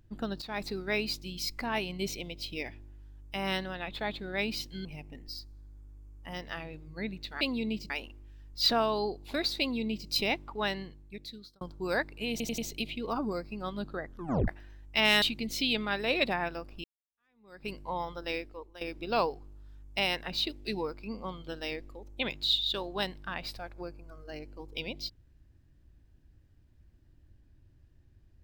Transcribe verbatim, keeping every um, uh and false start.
I'm gonna try to erase the sky in this image here, and when I try to erase, nothing happens. And I'm really trying. You need to try. So first thing you need to check when your tools don't work is, is if you are working on the correct layer. And as you can see in my layer dialog here, I'm working on the layer called layer below, and I should be working on the layer called image. So when I start working on the layer called image,